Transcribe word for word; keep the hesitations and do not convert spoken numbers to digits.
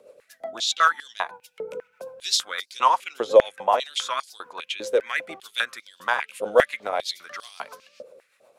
Restart your Mac. This way can often resolve minor software glitches that might be preventing your Mac from recognizing the drive.